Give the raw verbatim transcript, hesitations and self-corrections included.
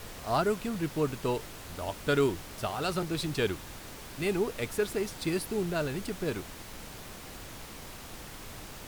ఆరోగ్యం రిపోర్టుతో డాక్టరు చాలా సంతోషించారు, నేను ఎక్సర్సైజ్ చేస్తూ ఉండాలని చెప్పారు.